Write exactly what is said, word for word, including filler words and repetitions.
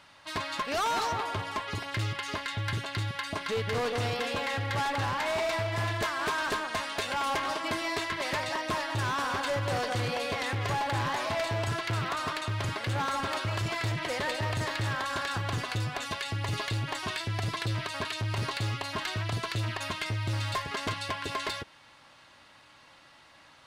क्यों तुझे पढ़ाए अंगना राम दिए तेरा अंगना तुझे पढ़ाए अंगना राम दिए तेरा अंगना